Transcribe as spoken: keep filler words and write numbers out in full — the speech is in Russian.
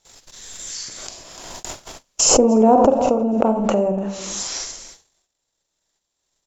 симулятор черной пантеры